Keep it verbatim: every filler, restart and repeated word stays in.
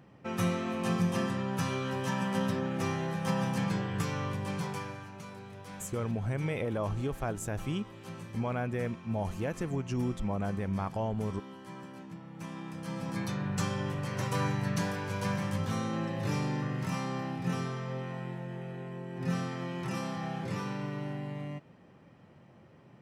بسیار مهم الهی و فلسفی مانند ماهیت وجود، مانند مقام و رو...